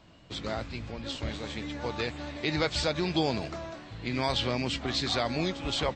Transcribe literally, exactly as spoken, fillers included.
resgate em condições da gente poder. Ele vai precisar de um dono e nós vamos precisar muito do seu